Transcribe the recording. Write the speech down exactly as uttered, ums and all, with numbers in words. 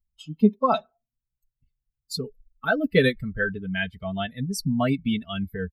she kicked butt. So I look at it compared to the Magic Online, and this might be an unfair